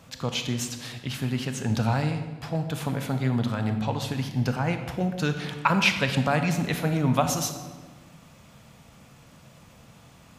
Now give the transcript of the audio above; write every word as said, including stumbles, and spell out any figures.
Gott stehst, ich will dich jetzt in drei Punkte vom Evangelium mit reinnehmen. Paulus will dich in drei Punkte ansprechen bei diesem Evangelium, was es